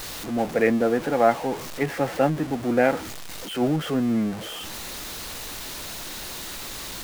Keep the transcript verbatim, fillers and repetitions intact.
como prenda de trabajo, es bastante popular su uso en niños.